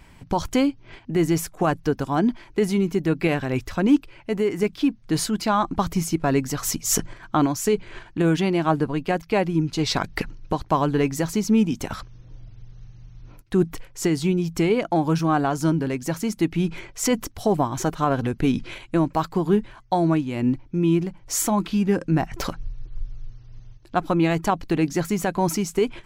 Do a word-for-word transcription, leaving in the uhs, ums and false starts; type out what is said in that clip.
portée, des escouades de drones, des unités de guerre électronique et des équipes de soutien participent à l'exercice, a annoncé le général de brigade Karim Tchechak, porte-parole de l'exercice militaire. Toutes ces unités ont rejoint la zone de l'exercice depuis sept provinces à travers le pays et ont parcouru en moyenne mille cent kilomètres. La première étape de l'exercice a consisté